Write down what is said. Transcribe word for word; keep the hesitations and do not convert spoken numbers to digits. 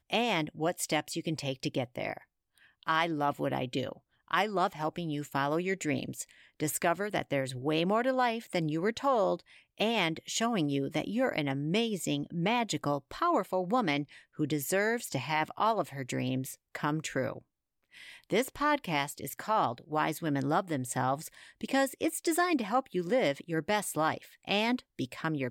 and what steps you can take to get there. I love what I do. I love helping you follow your dreams, discover that there's way more to life than you were told, and showing you that you're an amazing, magical, powerful woman who deserves to have all of her dreams come true. This podcast is called Wise Women Love Themselves because it's designed to help you live your best life and become your